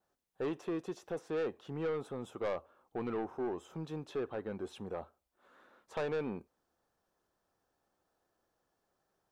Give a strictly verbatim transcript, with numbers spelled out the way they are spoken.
에이치에이치 치타스의 김희연 선수가 오늘 오후 숨진 채 발견됐습니다. 사인은